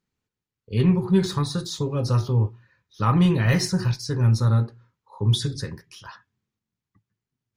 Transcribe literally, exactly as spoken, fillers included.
Энэ бүхнийг сонсож суугаа залуу ламын айсан харцыг анзаараад хөмсөг зангидлаа.